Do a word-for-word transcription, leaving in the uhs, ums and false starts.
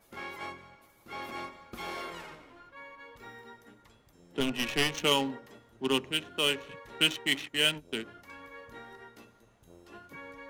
Tę dzisiejszą uroczystość Wszystkich Świętych